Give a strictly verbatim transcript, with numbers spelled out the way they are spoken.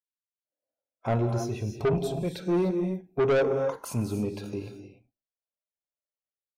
Handelt es sich um Punktsymmetrie oder Achsensymmetrie?